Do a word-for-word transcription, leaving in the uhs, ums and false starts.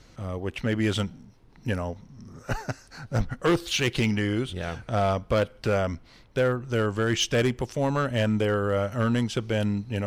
uh, which maybe isn't, you know, earth-shaking news. Yeah. Uh, but um, they're they're a very steady performer, and their uh, earnings have been, you know,